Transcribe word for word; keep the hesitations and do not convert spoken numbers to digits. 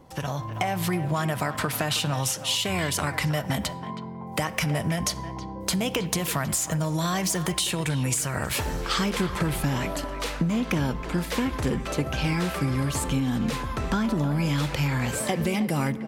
Every one of our professionals shares our commitment. That commitment to make a difference in the lives of the children we serve. HydraPerfect. Makeup perfected to care for your skin. By L'Oréal Paris. At Vanguard,